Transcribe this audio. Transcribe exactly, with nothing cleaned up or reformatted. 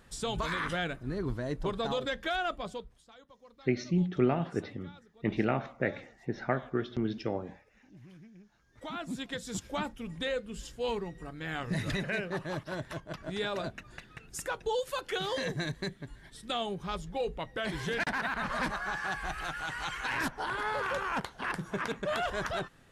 São pra nego velho. Nego velho total. Cortador de cana, passou, saiu pra cortar. They seemed to laugh at him, and he laughed back, his heart bursting with joy. Quase que esses quatro dedos foram pra merda. E ela... Escapou o facão! Não, rasgou o papel higiênico.